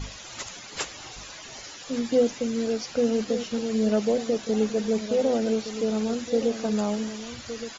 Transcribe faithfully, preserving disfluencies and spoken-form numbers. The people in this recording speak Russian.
Сбер, ты мне расскажи, почему не работает или заблокирован русский роман телеканал?